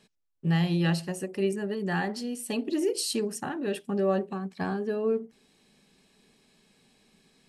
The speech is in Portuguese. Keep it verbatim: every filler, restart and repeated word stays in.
né? E eu acho que essa crise, na verdade, sempre existiu, sabe? Hoje, quando eu olho para trás, eu